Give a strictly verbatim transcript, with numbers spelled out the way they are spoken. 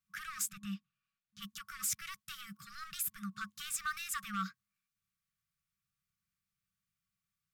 苦労してて、結局押しくるっていうコモンリスクのパッケージマネージャでは、